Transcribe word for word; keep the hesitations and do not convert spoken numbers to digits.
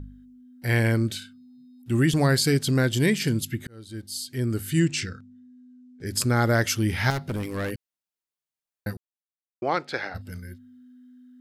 And the reason why I say it's imagination is because it's in the future. It's not actually happening right now. I want to happen. It,